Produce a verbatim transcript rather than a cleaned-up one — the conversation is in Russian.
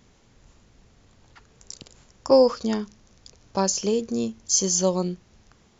кухня последний сезон